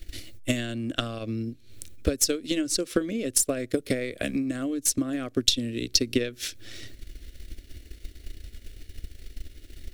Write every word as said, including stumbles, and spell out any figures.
And, um, but so, you know, so for me, it's like, okay, now it's my opportunity to give